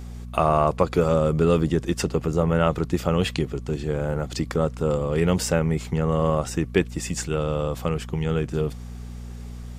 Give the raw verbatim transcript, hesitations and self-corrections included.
A pak bylo vidět i, co to znamená pro ty fanoušky, protože například jenom jsem jich měl asi pět tisíc fanoušků měli